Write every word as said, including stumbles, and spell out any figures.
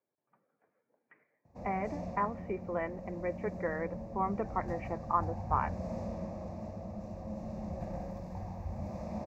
Ed, Al Schieffelin, and Richard Gerd formed a partnership on the spot.